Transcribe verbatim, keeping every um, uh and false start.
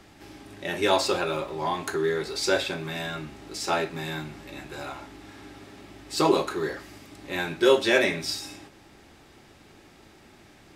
And he also had a long career as a session man, a side man, and a solo career. And Bill Jennings